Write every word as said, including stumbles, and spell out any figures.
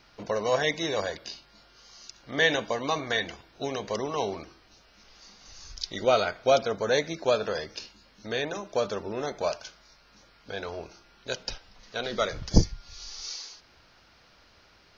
por dos equis, dos equis. Menos por más, menos. uno por uno, uno. Igual a cuatro por equis, cuatro equis. Menos cuatro por uno, cuatro. Menos uno. Ya está. Ya no hay paréntesis.